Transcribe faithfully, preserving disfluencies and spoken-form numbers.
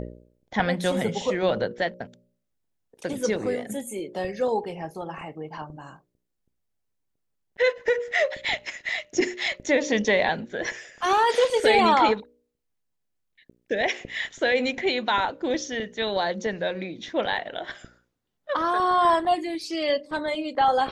他们就很虚弱的在等等救援。不会用自己的肉给他做了海龟汤吧？就就是这样子啊，就是这样。所以你可以，对，所以你可以把故事就完整的捋出来了。啊，那就是他们遇到了